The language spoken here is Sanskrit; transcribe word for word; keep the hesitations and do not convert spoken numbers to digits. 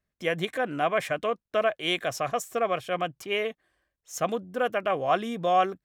सप्तत्यधिकनवशतोत्तरएकसहस्रवर्षमध्ये समुद्रतटवालीबाल्